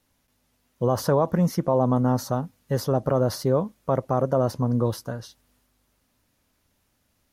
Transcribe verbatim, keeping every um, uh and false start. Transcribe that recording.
La seva principal amenaça és la predació per part de les mangostes.